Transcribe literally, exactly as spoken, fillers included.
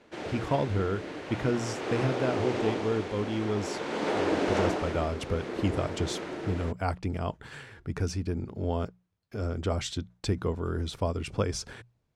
He called her because they had that whole date where Bodhi was possessed by Dodge, but he thought just, you know, acting out because he didn't want uh, Josh to take over his father's place.